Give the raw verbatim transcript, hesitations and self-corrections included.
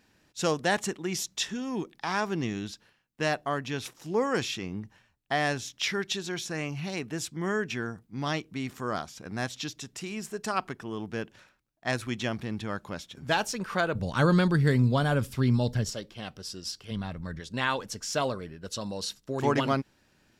So that's at least two avenues that are just flourishing as churches are saying, hey, this merger might be for us. And that's just to tease the topic a little bit as we jump into our question. That's incredible. I remember hearing one out of three multi-site campuses came out of mergers. Now it's accelerated. It's almost forty-one. forty-one.